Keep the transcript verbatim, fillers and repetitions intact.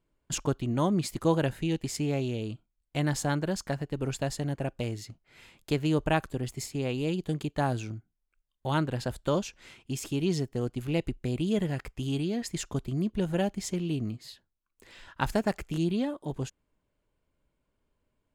σκοτεινό μυστικό γραφείο της σι άι έι. Ένας άντρας κάθεται μπροστά σε ένα τραπέζι και δύο πράκτορες της σι άι έι τον κοιτάζουν. Ο άντρας αυτός ισχυρίζεται ότι βλέπει περίεργα κτίρια στη σκοτεινή πλευρά της σελήνης. Αυτά τα κτίρια, όπως